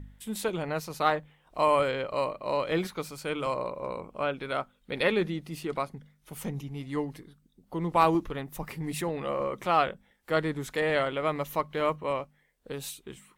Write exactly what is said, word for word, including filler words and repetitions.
synes selv, han er så sej, og, og, og elsker sig selv, og, og, og alt det der. Men alle de, de siger bare sådan, for fanden din idiot, gå nu bare ud på den fucking mission, og klar, gør det du skal, og lad være med at fuck det op, og øh,